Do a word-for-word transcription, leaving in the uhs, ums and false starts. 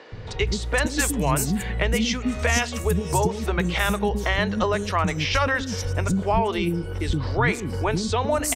expensive ones, and they shoot fast with both the mechanical and electronic shutters, and the quality is great. When someone